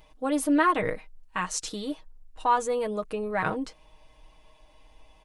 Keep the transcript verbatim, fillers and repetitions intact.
"What is the matter?" asked he, pausing and looking round.